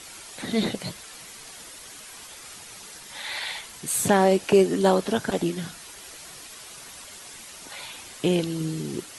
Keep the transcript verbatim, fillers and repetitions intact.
¿Sabe qué es la otra, Karina? El,